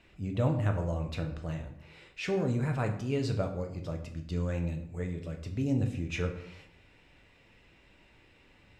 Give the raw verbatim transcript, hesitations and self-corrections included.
You don't have a long-term plan. Sure, you have ideas about what you'd like to be doing and where you'd like to be in the future,